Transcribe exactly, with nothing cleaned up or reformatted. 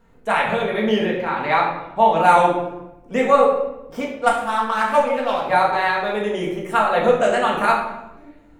จ่ายเพิ่มไม่มีเด็ดขาดนะครับห้องของเราเรียกว่าคิดราคามาเท่านี้ตลอดครับนะไม่ได้มีคิดค่าอะไรเพิ่มเติมแน่นอนครับ